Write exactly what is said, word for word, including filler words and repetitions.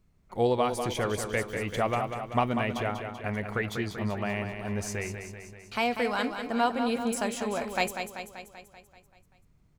all of us to show respect for each other, Mother Nature, and the creatures on the land and the sea. Hey everyone, the Melbourne Youth and Social Work Facebook.